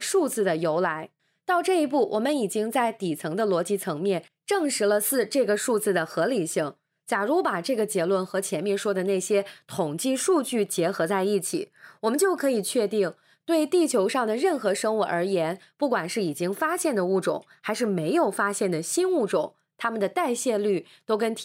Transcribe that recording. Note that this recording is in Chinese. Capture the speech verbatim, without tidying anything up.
数字的由来。到这一步，我们已经在底层的逻辑层面证实了四这个数字的合理性。假如把这个结论和前面说的那些统计数据结合在一起，我们就可以确定，对地球上的任何生物而言，不管是已经发现的物种，还是没有发现的新物种，它们的代谢率都跟